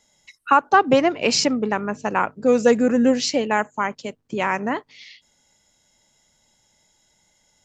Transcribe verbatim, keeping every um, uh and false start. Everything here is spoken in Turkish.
Hatta benim eşim bile mesela göze görülür şeyler fark etti yani.